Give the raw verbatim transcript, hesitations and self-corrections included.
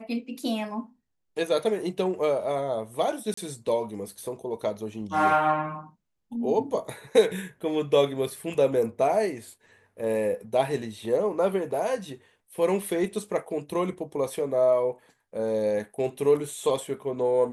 aquele pequeno. Exatamente. Então, ah, ah, vários desses dogmas que são colocados hoje em dia, Uhum. opa, como dogmas fundamentais, é, da religião, na verdade, foram feitos para controle populacional, é, controle socioeconômico.